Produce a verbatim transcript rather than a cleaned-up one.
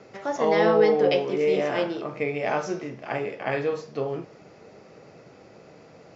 oh ya ya okay okay I also did I I just don't